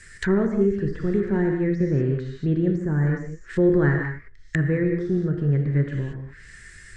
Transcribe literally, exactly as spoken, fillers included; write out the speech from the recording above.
Charles Heath was twenty-five years of age, medium size, full black, a very keen-looking individual.